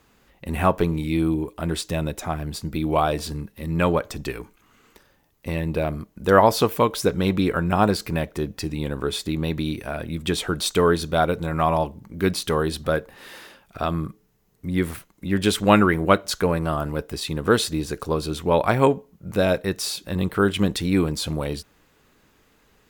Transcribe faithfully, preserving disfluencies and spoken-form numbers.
in helping you understand the times and be wise and, and know what to do. And um, there are also folks that maybe are not as connected to the university. Maybe uh, you've just heard stories about it, and they're not all good stories, but um, you've you're just wondering what's going on with this university as it closes. Well, I hope that it's an encouragement to you in some ways.